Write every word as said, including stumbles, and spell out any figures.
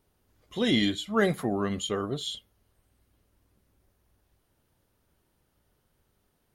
Please ring for room service